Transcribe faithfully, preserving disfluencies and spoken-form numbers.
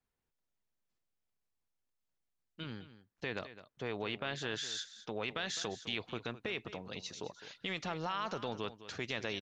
嗯，对的，对，我一般是手我一般手臂会跟背部动作一起做，因为它拉的动作推荐在一